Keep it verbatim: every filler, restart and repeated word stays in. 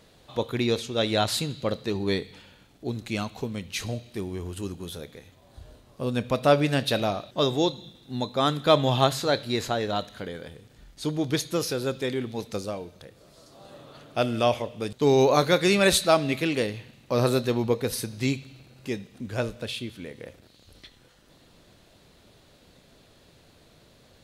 पकड़ी और सूरा यासीन पढ़ते हुए उनकी आंखों में झोंकते हुए हुजूर गुजर गए और उन्हें पता भी ना चला। और वो मकान का मुहासरा किए सारी रात खड़े रहे। सुबह बिस्तर से हज़रत अली मुर्तज़ा उठे, अल्लाह अकबर। तो आका करीम अलैहिस्सलाम निकल गए और हज़रत अबू बकर सिद्दीक के घर तशरीफ़ ले गए।